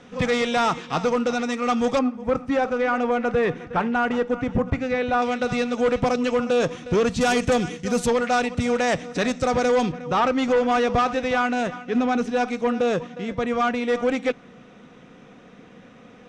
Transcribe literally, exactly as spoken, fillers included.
പറ്റുകയില്ല. അതുകൊണ്ട് തന്നെ നിങ്ങളുടെ മുഖം വൃത്തിയാക്കുകയാണ് വേണ്ടത്, കണ്ണാടിയെ കുത്തി പൊട്ടിക്കുകയല്ല വേണ്ടത് എന്ന് കൂടി പറഞ്ഞുകൊണ്ട് തീർച്ചയായിട്ടും ഇത് സോളിഡാരിറ്റിയുടെ ചരിത്രപരവും ധാർമ്മികവുമായ ബാധ്യതയാണ് എന്ന് മനസ്സിലാക്കിക്കൊണ്ട് ഈ പരിപാടിയിലേക്ക് ഒരിക്കൽ